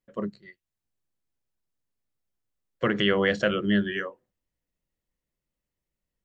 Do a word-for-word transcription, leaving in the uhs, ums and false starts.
porque, porque yo voy a estar durmiendo y yo.